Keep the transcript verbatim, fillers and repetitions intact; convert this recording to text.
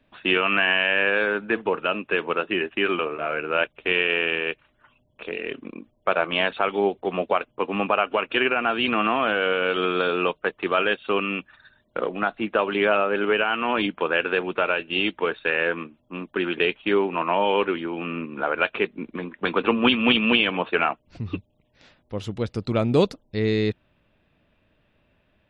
es desbordante, por así decirlo. La verdad es que que para mí es algo como como para cualquier granadino, ¿no? El, los festivales son una cita obligada del verano y poder debutar allí pues es un privilegio, un honor y un la verdad es que me, me encuentro muy muy muy emocionado. Por supuesto. Turandot, eh,